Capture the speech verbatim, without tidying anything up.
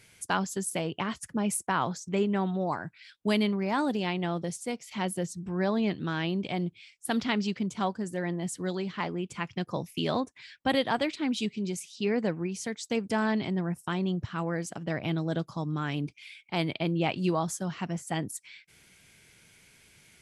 spouses say, ask my spouse, they know more. When in reality, I know the six has this brilliant mind. And sometimes you can tell because they're in this really highly technical field, but at other times you can just hear the research they've done and the refining powers of their analytical mind. And, and yet you also have a sense